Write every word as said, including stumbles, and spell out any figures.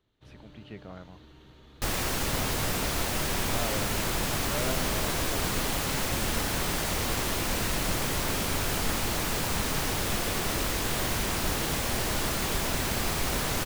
C'est compliqué quand même. Hein.